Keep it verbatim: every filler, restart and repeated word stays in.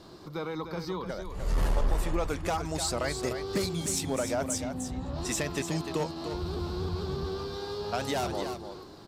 Perdere l'occasione. Ho configurato il Camus, rende benissimo ragazzi, si sente tutto. Andiamo.